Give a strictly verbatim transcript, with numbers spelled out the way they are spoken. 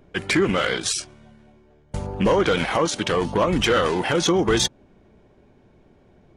tumors. Modern Hospital Guangzhou has always